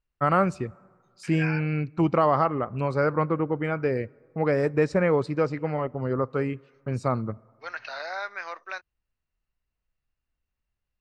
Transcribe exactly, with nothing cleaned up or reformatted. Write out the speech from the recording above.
ganancia Claro. sin tú trabajarla. No sé de pronto tú qué opinas de, como que de, de ese negocito así como, como yo lo estoy pensando. Bueno, está mejor planteado.